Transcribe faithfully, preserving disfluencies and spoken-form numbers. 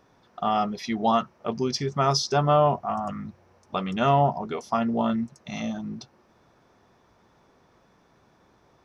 Um, if you want a Bluetooth mouse demo, um, let me know. I'll go find one, and